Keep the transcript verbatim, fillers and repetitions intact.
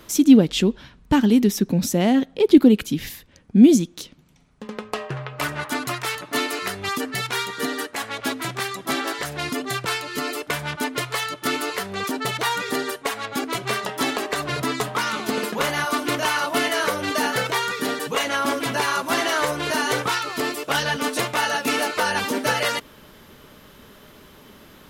Sidi Wacho parlait de ce concert et du collectif. Musique.